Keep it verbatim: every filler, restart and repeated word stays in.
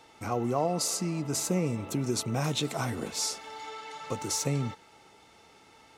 how we all see the same through this magic iris, but the same